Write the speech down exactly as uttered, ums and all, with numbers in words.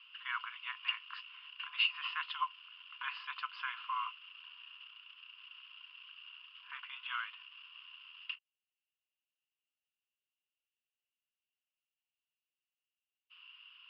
who I'm going to get next. But this is a setup, best setup so far. Hope you enjoyed.